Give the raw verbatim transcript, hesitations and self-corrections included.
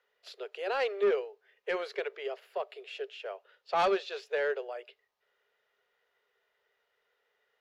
Snooki. And I knew it was going to be a fucking shit show. So I was just there to, like,